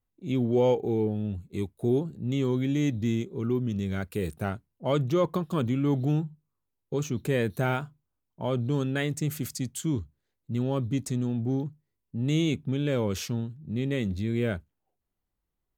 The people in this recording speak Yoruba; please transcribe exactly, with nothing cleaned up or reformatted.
ìwọ̀ oòrùn Èkó ní orílẹ̀-èdè olómìnira kẹta. Ọjọ́ kọkàndínlógún oṣù kẹta ọdún nineteen fifty two ni wọ́n bí Tinubu ní ìpínlẹ̀ Ọ̀ṣun ní Nàìjíríà.